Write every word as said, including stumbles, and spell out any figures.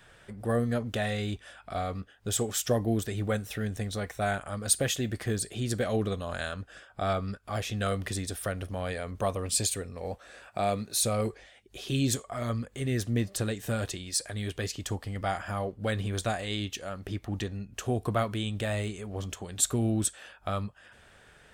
growing up gay, um, the sort of struggles that he went through and things like that, um, especially because he's a bit older than I am. Um, I actually know him because he's a friend of my um, brother and sister-in-law. Um, so he's um, in his mid to late thirties, and he was basically talking about how when he was that age, um, people didn't talk about being gay. It wasn't taught in schools. Um,